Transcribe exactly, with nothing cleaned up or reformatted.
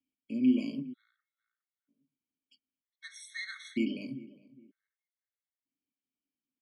en la fila